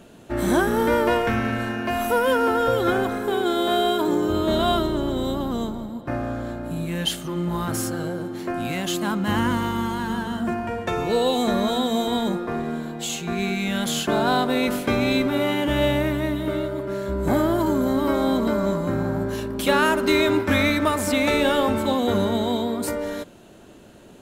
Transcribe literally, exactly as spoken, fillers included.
Ești frumoasă, ești a mea, oh, și așa vei fi mereu, oh, chiar din prima zi am fost